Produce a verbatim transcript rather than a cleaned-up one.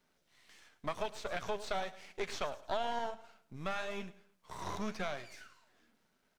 Maar God, en God zei, ik zal al mijn goedheid